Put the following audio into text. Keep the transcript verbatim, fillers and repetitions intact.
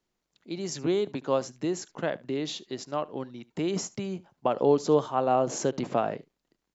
It is great because this crab dish is not only tasty but also halal certified.